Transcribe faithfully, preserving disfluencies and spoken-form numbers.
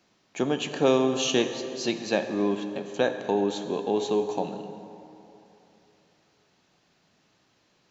Geometrical shapes, zigzag roofs, and flat posts were also common.